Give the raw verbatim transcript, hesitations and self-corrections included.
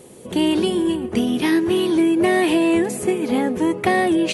के लिए तेरा मिलना है उस रब का